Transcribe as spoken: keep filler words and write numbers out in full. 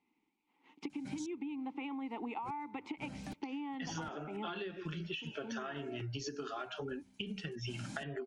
to continue being the family that we are, but to expand. Es waren alle politischen Parteien in diese Beratungen intensiv eingebunden.